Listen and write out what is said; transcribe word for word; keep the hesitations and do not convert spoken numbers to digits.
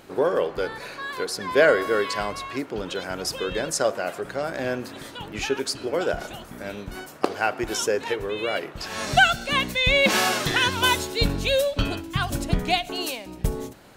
world, that there's some very, very talented people in Johannesburg and South Africa, and you should explore that. And I'm happy to say they were right. Look at me! How much did you put out to get in?